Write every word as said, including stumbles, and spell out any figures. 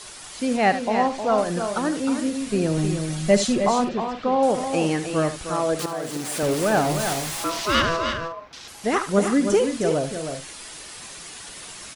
She had also an uneasy feeling that she ought to scold Anne for apologizing so well. That was ridiculous.